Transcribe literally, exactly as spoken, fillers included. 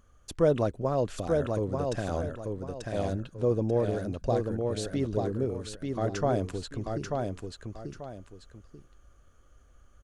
spread like wildfire, spread like over, wildfire the town, over the town. And though the mortar and, and the placard were speedily removed, our triumph was complete. Our triumph was complete. Our triumph was complete.